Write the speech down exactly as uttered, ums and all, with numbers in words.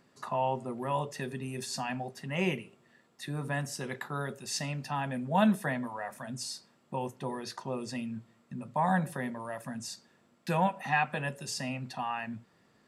called the relativity of simultaneity. Two events that occur at the same time in one frame of reference, both doors closing in the barn frame of reference, don't happen at the same time